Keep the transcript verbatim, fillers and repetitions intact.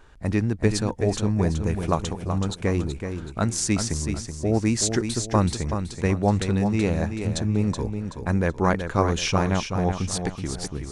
and in the bitter autumn wind they flutter almost gaily, unceasingly. All these strips of bunting, they wanton in the air, intermingle, and their bright colours shine out more conspicuously.